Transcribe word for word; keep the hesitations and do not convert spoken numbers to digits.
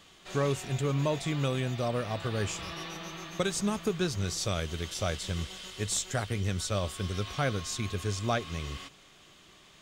growth into a multi-million dollar operation. But it's not the business side that excites him. It's strapping himself into the pilot seat of his Lightning.